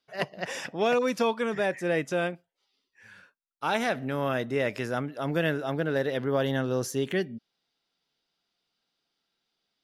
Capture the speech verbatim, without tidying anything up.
What are we talking about today, Tung? I have no idea because I'm I'm gonna I'm gonna let everybody in a little secret.